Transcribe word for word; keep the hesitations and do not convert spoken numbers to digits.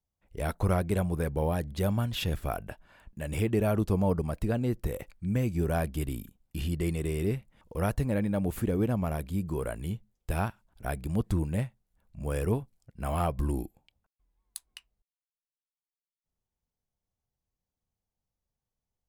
ya kũrangĩra mũthemba wa German Shepherd, na nĩ hĩndĩ ĩrarutwo maũndũ matiganĩte megiĩ ũrangĩri. Ihinda-inĩ rĩrĩ ũrateng'erani na mũbira wĩna marangi ngũrani ta rangi mũtune, mwerũ na wa blue.